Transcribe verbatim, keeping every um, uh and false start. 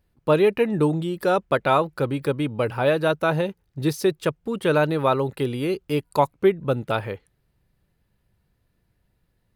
पर्यटन डोंगी का पटाव कभी कभी बढ़ाया जाता है जिससे चप्पू चलाने वालों के लिए एक 'कॉकपिट' बनता है।